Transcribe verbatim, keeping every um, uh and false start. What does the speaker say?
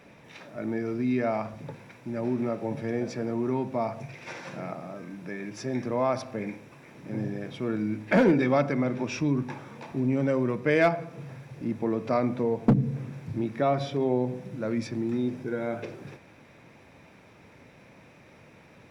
Al mediodía inauguro una conferencia en Europa uh, del Centro Aspen en el, sobre el, el debate Mercosur-Unión Europea, y por lo tanto mi caso, la viceministra